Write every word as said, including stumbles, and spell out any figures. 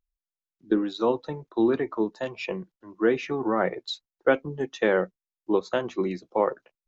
The resulting political tension and racial riots threatened to tear Los Angeles apart.